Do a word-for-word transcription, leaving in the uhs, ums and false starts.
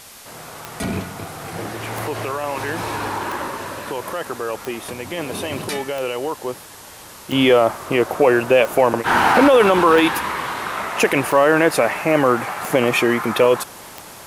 Get you flipped around here. Little Cracker Barrel piece, and again, the same cool guy that I work with, he uh, he acquired that for me. Another number eight chicken fryer, and that's a hammered finish. Here you can tell it's